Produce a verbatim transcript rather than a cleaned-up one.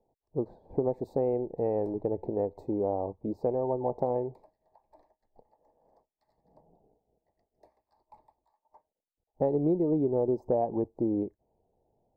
Looks pretty much the same, and we're going to connect to our vCenter one more time. And immediately you notice that with the